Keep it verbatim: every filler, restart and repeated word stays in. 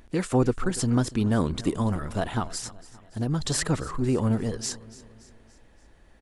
Therefore the person must be known to the owner of that house, and I must discover who the owner is.